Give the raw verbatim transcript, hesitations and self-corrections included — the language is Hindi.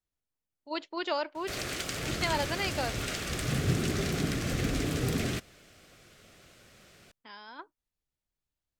पूछ पूछ और पूछ, पूछने वाला था ना एक और। हाँ।